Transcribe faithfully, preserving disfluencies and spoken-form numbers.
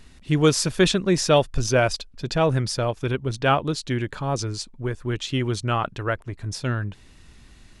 He was sufficiently self-possessed to tell himself that it was doubtless due to causes with which he was not directly concerned.